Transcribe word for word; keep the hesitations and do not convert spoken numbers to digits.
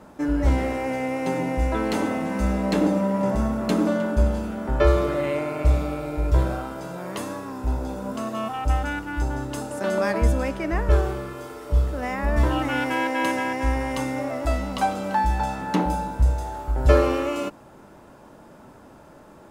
Somebody's waking up.